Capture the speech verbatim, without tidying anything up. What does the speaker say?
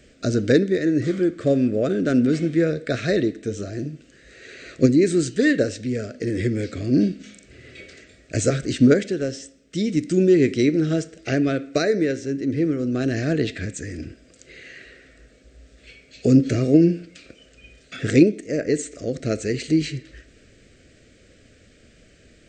Also wenn wir in den Himmel kommen wollen, dann müssen wir Geheiligte sein. Und Jesus will, dass wir in den Himmel kommen. Er sagt, ich möchte, dass die, die du mir gegeben hast, einmal bei mir sind im Himmel und meine Herrlichkeit sehen. Und darum ringt er jetzt auch tatsächlich